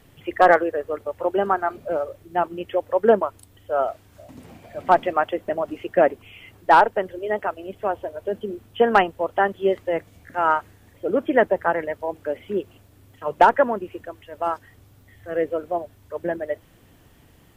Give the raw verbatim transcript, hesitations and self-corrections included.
implicarea lui rezolvă problema, n-am, n-am nicio problemă să, să facem aceste modificări. Dar pentru mine, ca ministru al Sănătății, cel mai important este ca soluțiile pe care le vom găsi, sau dacă modificăm ceva, să rezolvăm problemele